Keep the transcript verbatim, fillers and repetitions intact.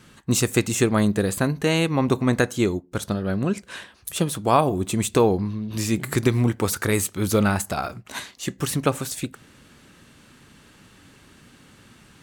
niște fetișuri mai interesante, m-am documentat eu personal mai mult și am zis, wow, ce mișto, zic, cât de mult poți să creezi pe zona asta. Și pur și simplu a fost fix